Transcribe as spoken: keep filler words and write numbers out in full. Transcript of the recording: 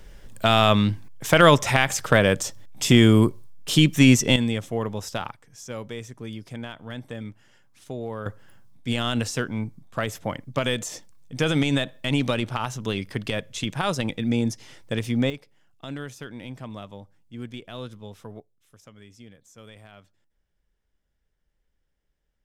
um, federal tax credits to keep these in the affordable stock. So basically, you cannot rent them for beyond a certain price point. But it's it doesn't mean that anybody possibly could get cheap housing. It means that if you make under a certain income level, you would be eligible for for some of these units. So they have